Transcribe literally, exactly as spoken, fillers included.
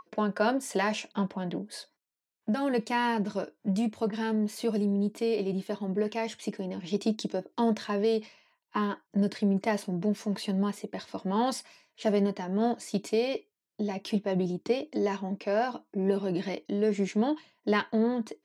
point com slash un point douze. Dans le cadre du programme sur l'immunité et les différents blocages psycho-énergétiques qui peuvent entraver à notre immunité, à son bon fonctionnement, à ses performances, j'avais notamment cité la culpabilité, la rancœur, le regret, le jugement, la honte